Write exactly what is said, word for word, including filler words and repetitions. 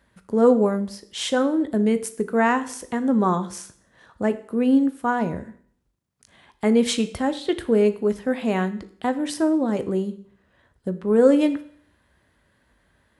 Glowworms shone amidst the grass and the moss like green fire, and if she touched a twig with her hand ever so lightly, the brilliant